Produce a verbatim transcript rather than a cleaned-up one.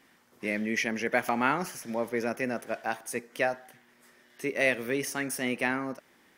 Bienvenue chez M G Performance. On va vous présenter notre Arctic quatre T R V cinq cent cinquante